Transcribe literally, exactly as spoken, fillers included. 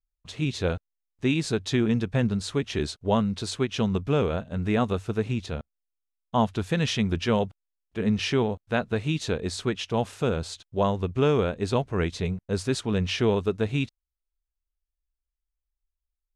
heater. These are two independent switches, one to switch on the blower and the other for the heater. After finishing the job, ensure that the heater is switched off first, while the blower is operating, as this will ensure that the heat